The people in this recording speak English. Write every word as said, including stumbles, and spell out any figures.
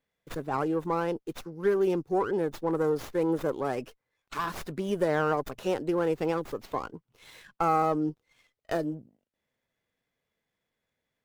It's a value of mine. It's really important. It's one of those things that, like, has to be there, or else I can't do anything else that's fun. Um, and